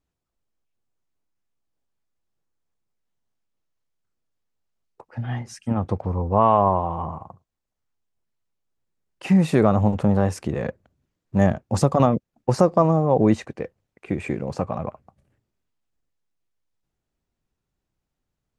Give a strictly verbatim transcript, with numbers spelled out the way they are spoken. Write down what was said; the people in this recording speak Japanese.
国内好きなところは、九州がね、本当に大好きで、ね、お魚、お魚が美味しくて、九州のお魚が。